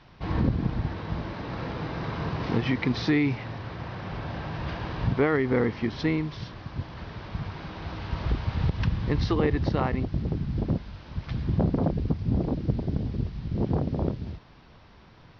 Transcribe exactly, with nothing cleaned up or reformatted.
As you can see, very, very few seams. Insulated siding.